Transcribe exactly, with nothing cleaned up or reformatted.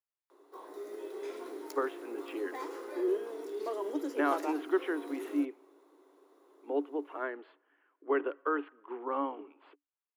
burst into cheers. Now, in the scriptures, we see multiple times where the earth groans